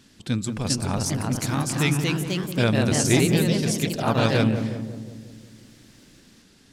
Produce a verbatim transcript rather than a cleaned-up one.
Den Superstars, ein Casting, ähm, das sehen wir nicht. Es gibt aber ähm,